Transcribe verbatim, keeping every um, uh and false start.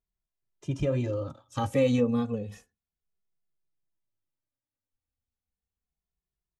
ที่เที่ยวเยอะคาเฟ่เยอะมากเลย